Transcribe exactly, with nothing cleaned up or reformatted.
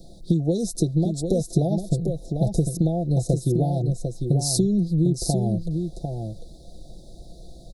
He wasted much he breath laughing much breath at his smartness as he ran, and soon he grew tired.